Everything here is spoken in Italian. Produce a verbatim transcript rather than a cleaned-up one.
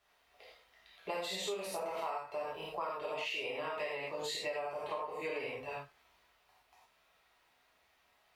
La censura è stata fatta in quanto la scena venne considerata troppo violenta.